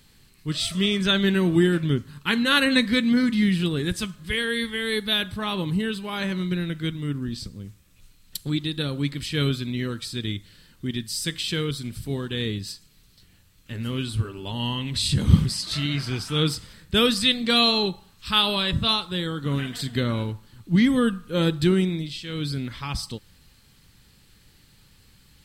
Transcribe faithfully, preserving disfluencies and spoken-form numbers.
which means I'm in a weird mood. I'm not in a good mood usually. That's a very, very bad problem. Here's why I haven't been in a good mood recently. We did a week of shows in New York City. We did six shows in four days. And those were long shows. Jesus. Those those didn't go how I thought they were going to go. We were uh, doing these shows in hostel.